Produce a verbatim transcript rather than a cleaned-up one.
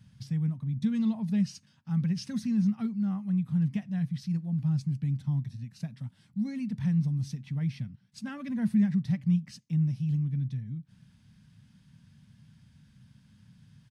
So we're not going to be doing a lot of this, um, but it's still seen as an opener when you kind of get there if you see that one person is being targeted, et cetera. Really depends on the situation. So now we're going to go through the actual techniques in the healing we're going to do.